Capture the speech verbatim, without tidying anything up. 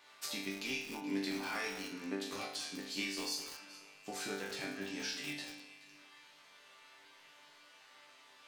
Die Begegnung mit dem Heiligen, mit Gott, mit Jesus, wofür der Tempel hier steht.